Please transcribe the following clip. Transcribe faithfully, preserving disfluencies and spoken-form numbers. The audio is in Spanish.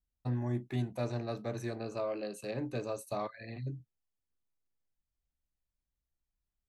Son muy pintas en las versiones adolescentes, hasta ven.